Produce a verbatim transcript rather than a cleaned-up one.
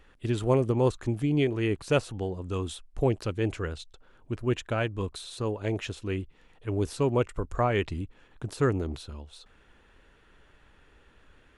It is one of the most conveniently accessible of those points of interest with which guidebooks so anxiously and with so much propriety concern themselves.